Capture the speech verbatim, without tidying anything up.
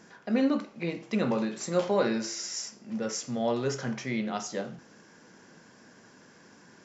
I mean look okay think about it Singapore is the smallest country in ASEAN